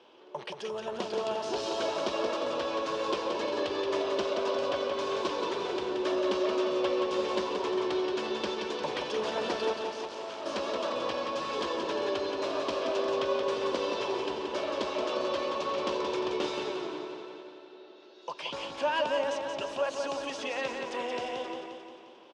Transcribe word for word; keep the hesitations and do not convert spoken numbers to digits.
Aunque te duela, no te vas. Aunque te duela, no te vas. Ok, tal vez no fue suficiente.